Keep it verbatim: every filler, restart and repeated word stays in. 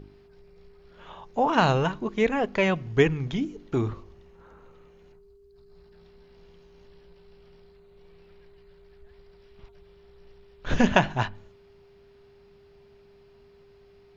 Oh alah, aku kira kayak band gitu.